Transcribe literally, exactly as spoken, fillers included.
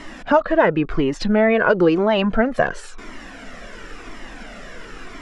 How could I be pleased to marry an ugly, lame princess?